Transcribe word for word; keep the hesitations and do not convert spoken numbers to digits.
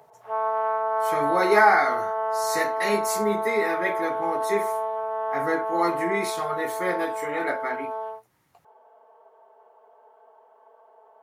Ce voyage, cette intimité avec le pontife avait produit son effet naturel à Paris.